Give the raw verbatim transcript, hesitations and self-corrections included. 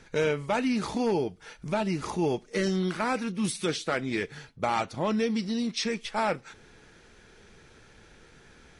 ولی خب ولی خب انقدر دوست داشتنیه بعدها نمیدونین چه کرد.